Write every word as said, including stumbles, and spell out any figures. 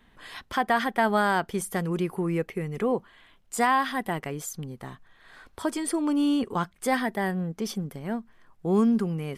파다하다와 비슷한 우리 고유어 표현으로 짜하다가 있습니다. 퍼진 소문이 왁자하다는 뜻인데요. 온 동네에